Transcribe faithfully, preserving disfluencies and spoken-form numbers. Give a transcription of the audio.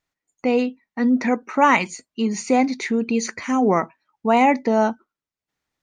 The "Enterprise" is sent to discover where the